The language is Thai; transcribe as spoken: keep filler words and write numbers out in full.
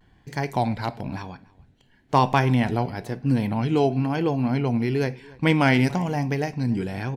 คล้ายกองทัพของเราอ่ะต่อไปเนี่ยเราอาจจะเหนื่อยน้อยลงน้อยลงน้อยลงเรื่อยๆใหม่ๆเนี่ยต้องเอาแรงไปแลกเงินอยู่แล้ว